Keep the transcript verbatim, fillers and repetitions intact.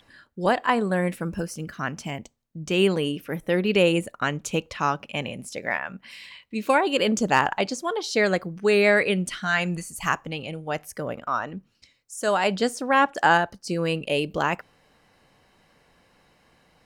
What I learned from posting content daily for thirty days on TikTok and Instagram. Before I get into that, I just want to share like where in time this is happening and what's going on. So I just wrapped up doing a Black